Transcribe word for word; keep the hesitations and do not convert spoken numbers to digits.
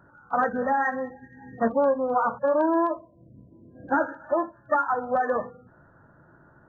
رجلان تصوموا وأفطروا قد خف أوله